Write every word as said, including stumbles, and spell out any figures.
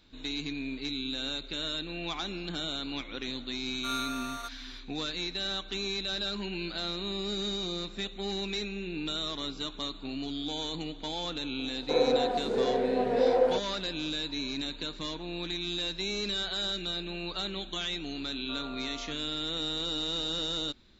بهم إلا كانوا عنها معرضين وإذا قيل لهم أنفقوا مما رزقكم الله قال الذين كفروا قال الذين كفروا للذين آمنوا أنطعم من لو يشاء